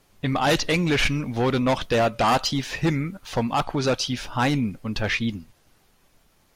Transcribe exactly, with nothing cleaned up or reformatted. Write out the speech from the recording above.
Im Altenglischen wurde noch der Dativ "him" vom Akkusativ "hein" unterschieden.